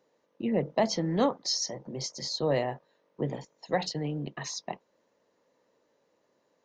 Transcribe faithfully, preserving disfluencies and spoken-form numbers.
"You had better not," said Mister Sawyer, with a threatening aspect.